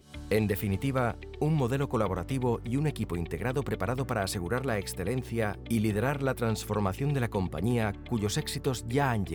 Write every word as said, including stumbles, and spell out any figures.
En definitiva, un modelo colaborativo y un equipo integrado preparado para asegurar la excelencia y liderar la transformación de la compañía cuyos éxitos ya han llegado.